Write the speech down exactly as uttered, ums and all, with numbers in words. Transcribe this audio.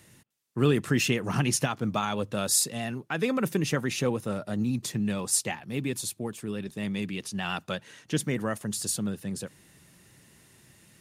Really appreciate Ronnie stopping by with us. And I think I'm going to finish every show with a, a need to know stat. Maybe it's a sports related thing. Maybe it's not, but just made reference to some of the things that